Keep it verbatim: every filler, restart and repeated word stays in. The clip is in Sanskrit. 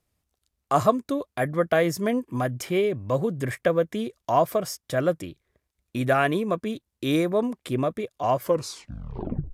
अहं तु अड्वटैस्मेण्ट् मध्ये बहु दृष्टवती आफर्स् चलति इदानीमपि एवं किमपि आफर्स्